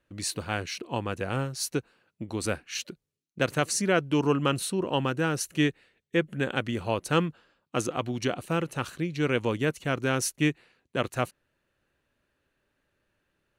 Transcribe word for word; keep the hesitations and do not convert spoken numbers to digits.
بیست و هشت آمده است گذشت. در تفسیر الدرالمنصور آمده است که ابن ابی حاتم از ابو جعفر تخریج روایت کرده است که در تف...